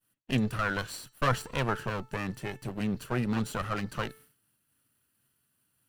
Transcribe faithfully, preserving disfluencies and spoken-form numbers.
in Thurles, first ever club then to, to win three Munster hurling titles.